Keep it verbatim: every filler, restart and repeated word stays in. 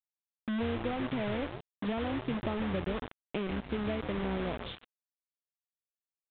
Medan Terrace, Jalan Simpang Bedok, and Sungai Tengah Lodge.